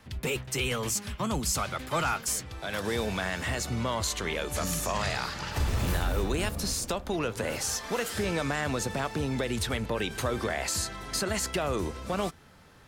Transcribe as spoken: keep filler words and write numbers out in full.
Big deals on all cyber products. And a real man has mastery over fire. No, we have to stop all of this. What if being a man was about being ready to embody progress? So let's go. One or